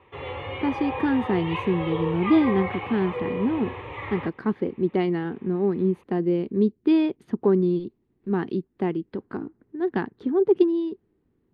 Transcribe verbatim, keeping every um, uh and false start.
私関西に住んでるので、なんか関西のなんかカフェみたいなのをインスタで見て、そこにまあ行ったりとか、なんか基本的に